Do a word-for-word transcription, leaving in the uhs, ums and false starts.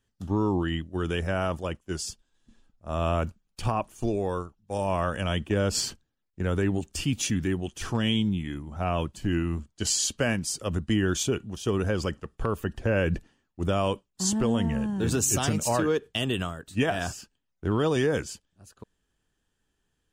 brewery where they have like this uh, top floor bar, and I guess, you know, they will teach you, they will train you how to dispense of a beer so, so it has like the perfect head without spilling it. There's a science to it and an art. Yes, yeah. There really is. That's cool.